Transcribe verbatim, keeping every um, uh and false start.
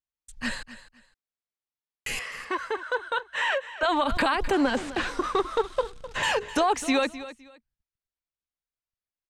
Tavo katinas. Toks juokas.